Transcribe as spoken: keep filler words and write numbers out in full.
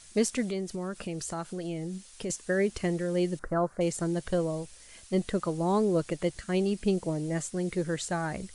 Mister Dinsmore came softly in, kissed very tenderly the pale face on the pillow, then took a long look at the tiny pink one nestling to her side.